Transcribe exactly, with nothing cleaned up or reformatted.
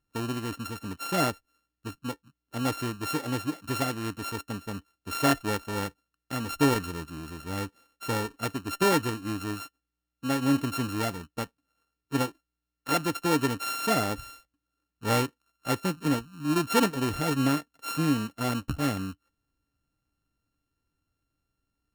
the litigation system itself, unless you, unless you disaggregate the system from the software for it and the storage that it uses, right? So I think the storage that it uses, one consumes the other. But, you know, object storage in itself, right, I think, you know, legitimately has not seen on-prem